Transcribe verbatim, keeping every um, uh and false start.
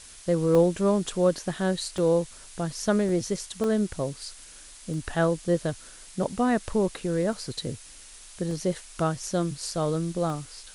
They were all drawn towards the house door by some irresistible impulse, impelled thither not by a poor curiosity, but as if by some solemn blast.